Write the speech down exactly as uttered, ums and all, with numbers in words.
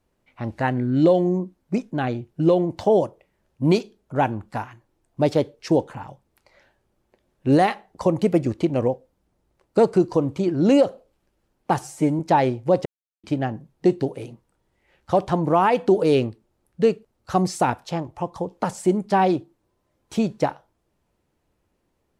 แห่งการลงวินัยลงโทษนิรันดร์กาลไม่ใช่ชั่วคราวและคนที่ไปอยู่ที่นรกก็คือคนที่เลือกตัดสินใจว่าจะอยู่ที่นั่นด้วยตัวเองเขาทำร้ายตัวเองด้วยคำสาปแช่งเพราะเขาตัดสินใจที่จะ